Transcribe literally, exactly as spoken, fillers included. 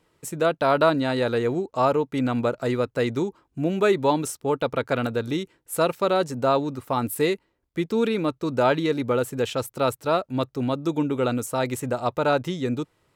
ಸಿದ ಟಾಡಾ ನ್ಯಾಯಾಲಯವು ಆರೋಪಿ ನಂಬರ್ ಐವತ್ತೈದು, ಮುಂಬೈ ಬಾಂಬ್ ಸ್ಫೋಟ ಪ್ರಕರಣದಲ್ಲಿ ಸರ್ಫರಾಜ್ ದಾವೂದ್ ಫಾನ್ಸೆ, ಪಿತೂರಿ ಮತ್ತು ದಾಳಿಯಲ್ಲಿ ಬಳಸಿದ ಶಸ್ತ್ರಾಸ್ತ್ರ ಮತ್ತು ಮದ್ದುಗುಂಡುಗಳನ್ನು ಸಾಗಿಸಿದ ಅಪರಾಧಿ ಎಂದು